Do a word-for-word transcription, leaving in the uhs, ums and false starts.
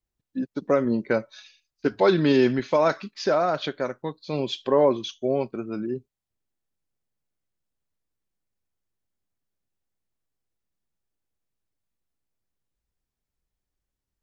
Isso para mim, cara. Você pode me, me falar o que que você acha, cara? Quais que são os prós, os contras ali?